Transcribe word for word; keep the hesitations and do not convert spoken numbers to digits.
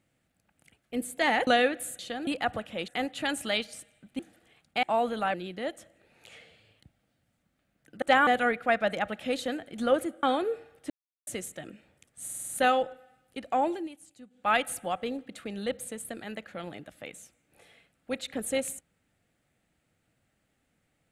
Instead, loads the application and translates the, all the library needed down that are required by the application. It loads it down to the system. So it only needs to do byte swapping between libsystem and the kernel interface, which consists